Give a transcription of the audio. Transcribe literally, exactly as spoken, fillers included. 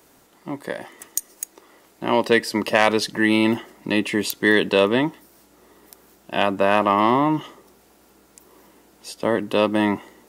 Okay, now we'll take some Caddis Green Nature Spirit dubbing, add that on, start dubbing